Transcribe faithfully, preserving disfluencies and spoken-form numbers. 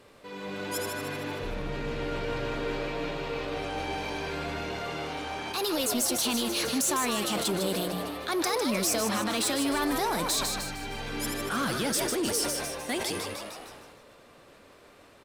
Anyways, Mister Kenny, I'm sorry I kept you waiting. I'm done here, so how about I show you around the village? Ah, yes, please. Thank you.